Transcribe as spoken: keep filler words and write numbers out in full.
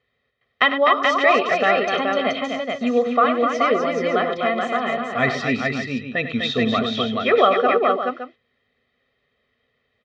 And walk straight about ten minutes. You will find the zoo on your left-hand side. I see, I see. Thank you so much. You're welcome. You're welcome.